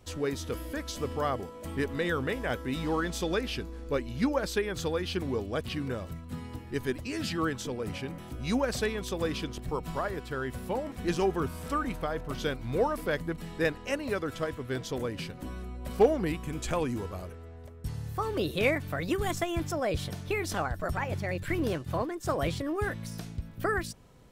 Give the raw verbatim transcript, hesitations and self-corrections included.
ways to fix the problem. It may or may not be your insulation, but U S A Insulation will let you know. If it is your insulation, U S A Insulation's proprietary foam is over thirty-five percent more effective than any other type of insulation. Foamy can tell you about it. Foamy here for U S A Insulation. Here's how our proprietary premium foam insulation works. First,